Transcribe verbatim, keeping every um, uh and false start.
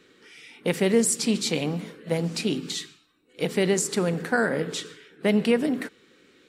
If it is teaching, then teach. If it is to encourage, then give encouragement.